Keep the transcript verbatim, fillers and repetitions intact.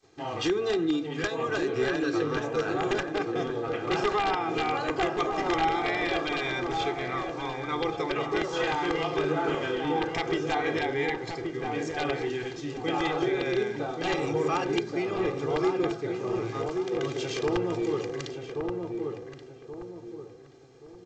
じゅうねんにいっかいぐらい出会い出せましたね。Questo qua è un po' particolare, beh, dice che no, una volta ogni dieci anni può capitare di avere queste piume. Quindi, eh, eh, infatti qui non le trovi queste cose, non ci sono, non ci sono.